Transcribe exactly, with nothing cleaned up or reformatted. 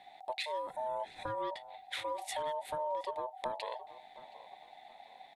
To our horrid, truth-telling formidable body.